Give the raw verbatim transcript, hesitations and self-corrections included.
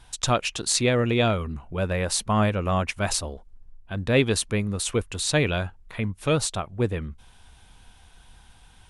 touched at Sierra Leone, where they espied a large vessel, and Davis, being the swifter sailor, came first up with him.